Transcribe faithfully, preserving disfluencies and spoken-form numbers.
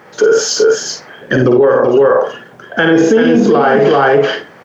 this, this in the world, the world. And it seems like, like